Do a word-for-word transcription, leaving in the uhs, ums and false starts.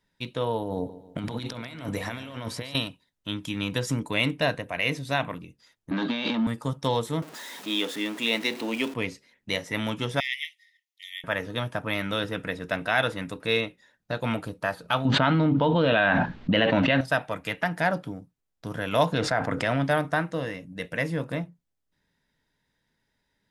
poquito, un poquito menos, déjamelo, no sé, en quinientos cincuenta, ¿te parece? O sea, porque siento que es muy costoso y yo soy un cliente tuyo, pues, de hace muchos años. Me parece que me estás poniendo ese precio tan caro. Siento que, o sea, como que estás abusando un poco de la, de la confianza. O sea, ¿por qué es tan caro tu, tu reloj? O sea, ¿por qué aumentaron tanto de, de precio o qué?